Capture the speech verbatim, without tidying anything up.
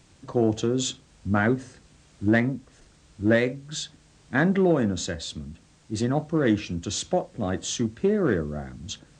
quarters, mouth, length, legs and loin assessment is in operation to spotlight superior rams